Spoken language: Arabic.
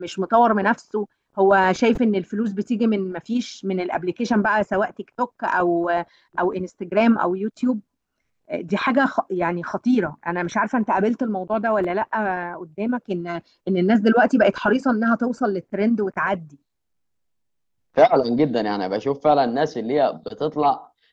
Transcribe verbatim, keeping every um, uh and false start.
مش مطور من نفسه، هو شايف ان الفلوس بتيجي من مفيش من الابليكيشن بقى، سواء تيك توك او او انستجرام او يوتيوب. دي حاجه يعني خطيره. انا مش عارفه انت قابلت الموضوع ده ولا لا قدامك، ان ان الناس دلوقتي بقت حريصه انها توصل للترند وتعدي. فعلا جدا، يعني بشوف فعلا الناس اللي هي بتطلع